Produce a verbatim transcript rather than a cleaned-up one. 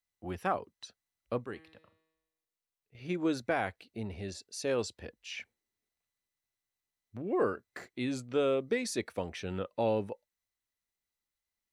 without a breakdown. He was back in his sales pitch. Work is the basic function of